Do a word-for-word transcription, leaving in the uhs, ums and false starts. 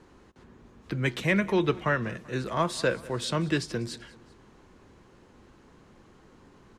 The mechanical department is offset for some distance